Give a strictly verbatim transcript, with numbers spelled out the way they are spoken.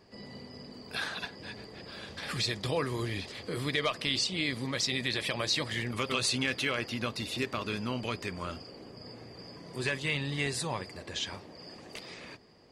Vous êtes drôle, vous. Vous débarquez ici et vous m'assénez des affirmations que je ne... Votre signature est identifiée par de nombreux témoins. Vous aviez une liaison avec Natacha?